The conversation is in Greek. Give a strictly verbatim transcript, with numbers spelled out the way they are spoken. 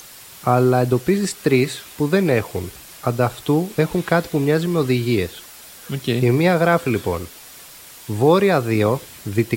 αλλά εντοπίζεις τρεις που δεν έχουν. Ανταυτού έχουν κάτι που μοιάζει με οδηγίες. Okay. Η μία γράφει λοιπόν: Βόρεια δύο, Δυτικά